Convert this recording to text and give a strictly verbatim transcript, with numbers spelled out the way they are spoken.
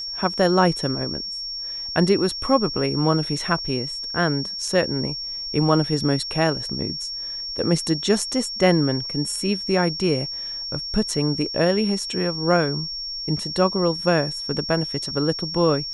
have their lighter moments, and it was probably in one of his happiest, and, certainly, in one of his most careless moods, that Mister Justice Denman conceived the idea of putting the early history of Rome into doggerel verse for the benefit of a little boy